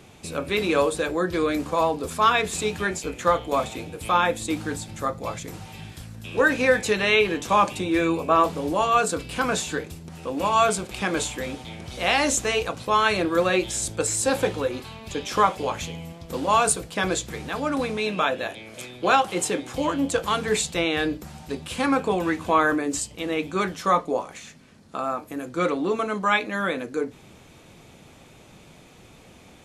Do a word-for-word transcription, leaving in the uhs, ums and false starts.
Videos that we're doing called The Five Secrets of Truck Washing. The Five Secrets of Truck Washing. We're here today to talk to you about the laws of chemistry. The laws of chemistry as they apply and relate specifically to truck washing. The laws of chemistry. Now, what do we mean by that? Well, it's important to understand the chemical requirements in a good truck wash. Uh, in a good aluminum brightener, in a good